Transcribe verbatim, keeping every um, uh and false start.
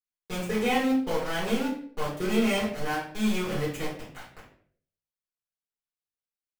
Thanks again for running, for tuning in, and I'll see you in the training.